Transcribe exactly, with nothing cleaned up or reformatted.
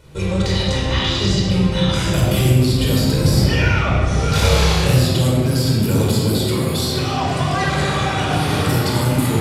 We will turn to ashes in your mouth. A king's justice. As darkness envelops Westeros.